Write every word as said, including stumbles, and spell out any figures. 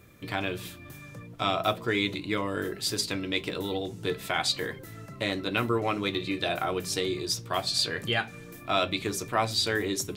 You kind of uh, upgrade your system to make it a little bit faster. And the number one way to do that, I would say, is the processor. Yeah. Uh, because the processor is the